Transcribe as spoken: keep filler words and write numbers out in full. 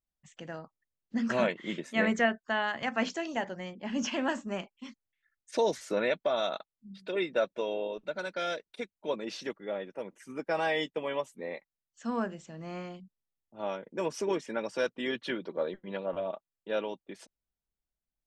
ですけど、なんか、はい、いいですね。やめちゃった。やっぱ一人だとね、やめちゃいますね。そうっすよね。やっぱ、うん。一人だと、なかなか結構な意志力がないと多分続かないと思いますね。そうですよね。はい。でもすごいですね。なんかそうやって YouTube とかで見ながらやろうっていう